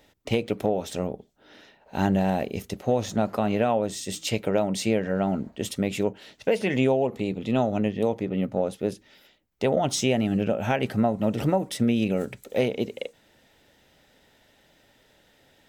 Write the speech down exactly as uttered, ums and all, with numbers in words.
take the poster. And uh, if the poster's not gone, you'd always just check around, see it around, just to make sure, especially the old people, you know, when the old people in your post, because they won't see anyone, they don't hardly come out. Now, they'll come out to me, or it, it,